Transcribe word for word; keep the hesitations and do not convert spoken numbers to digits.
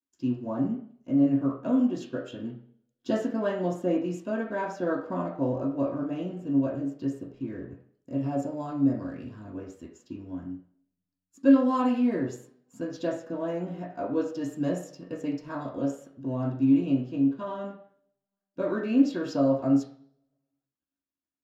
sixty-one, and in her own description, Jessica Lange will say, "These photographs are a chronicle of what remains and what has disappeared. It has a long memory, Highway sixty-one." It's been a lot of years since Jessica Lange was dismissed as a talentless blonde beauty in King Kong, but redeems herself on